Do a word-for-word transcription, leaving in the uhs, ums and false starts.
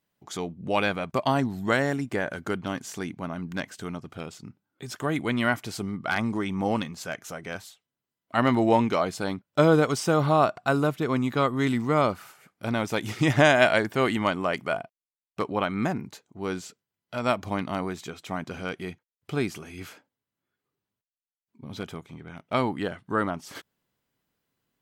or whatever, but I rarely get a good night's sleep when I'm next to another person. It's great when you're after some angry morning sex, I guess. I remember one guy saying, "Oh, that was so hot. I loved it when you got really rough." And I was like, yeah, I thought you might like that. But what I meant was, at that point, I was just trying to hurt you. Please leave. What was I talking about? Oh, yeah, romance.